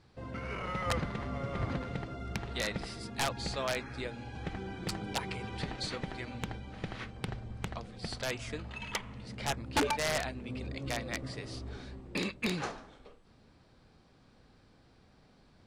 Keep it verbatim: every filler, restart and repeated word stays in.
Yeah, this is outside the um, back entrance of the, um, of the station. There's a cabin key there, and we can again access